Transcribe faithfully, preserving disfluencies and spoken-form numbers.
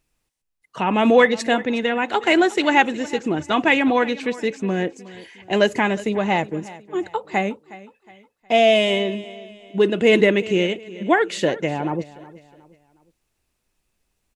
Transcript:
Call my mortgage company. They're like, okay, let's see what happens in six months. Don't pay your mortgage for six months and let's kind of see what happens. I'm like, okay. And when the pandemic hit, work shut down. I was